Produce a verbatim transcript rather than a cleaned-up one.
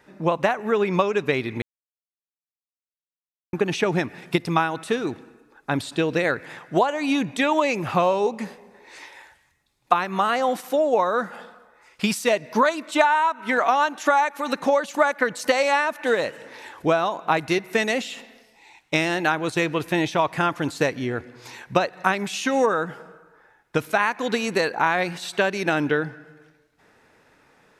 Well, that really motivated me. I'm going to show him. Get to mile two. I'm still there. What are you doing, Hogue? By mile four, he said, great job. You're on track for the course record. Stay after it. Well, I did finish, and I was able to finish all conference that year. But I'm sure the faculty that I studied under